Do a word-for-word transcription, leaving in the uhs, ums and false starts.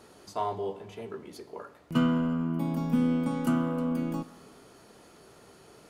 ensemble and chamber music work.